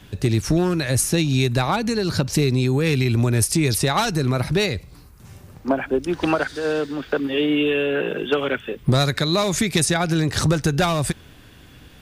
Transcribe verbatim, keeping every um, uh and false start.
تليفون السيد عادل الخبثاني والي المنستير. سي عادل مرحبا. مرحبا بكم، مرحبا بمستمعي جوهر اف ام. بارك الله فيك يا سي عادل انك قبلت الدعوه في